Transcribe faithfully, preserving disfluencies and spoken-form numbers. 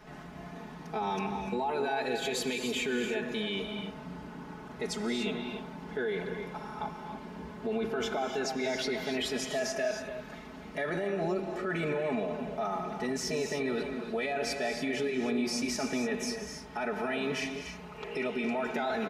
Um, a lot of that is just making sure that the it's reading, period. Um, when we first got this, we actually finished this test step. Everything looked pretty normal. Um, didn't see anything that was way out of spec. Usually when you see something that's out of range, it'll be marked out in